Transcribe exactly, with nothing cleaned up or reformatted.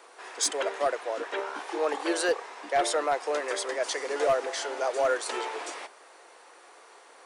to store that product water. If you want to use it, you have a certain amount of chlorine here, so we got to check it every hour to make sure that water is usable.